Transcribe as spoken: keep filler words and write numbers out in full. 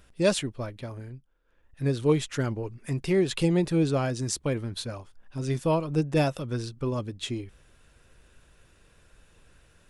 "Yes," replied Calhoun, and his voice trembled, and tears came into his eyes in spite of himself, as he thought of the death of his beloved chief.